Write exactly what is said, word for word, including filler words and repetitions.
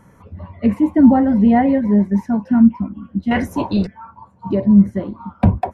Existen vuelos diarios desde Southampton, Jersey y Guernsey.